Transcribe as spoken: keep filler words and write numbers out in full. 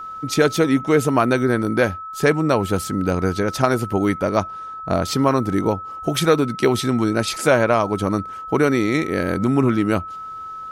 지하철 입구에서 만나기로 했는데 세 분 나오셨습니다. 그래서 제가 차 안에서 보고 있다가 아, 십만 원 드리고 혹시라도 늦게 오시는 분이나 식사해라 하고 저는 호련히 예, 눈물 흘리며